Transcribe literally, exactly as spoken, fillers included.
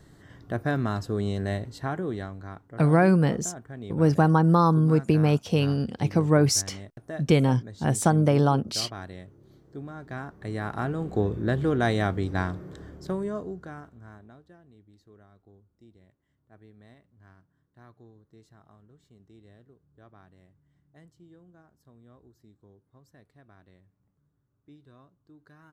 Aromas was when my mum would be making like a roast dinner, a Sunday lunch.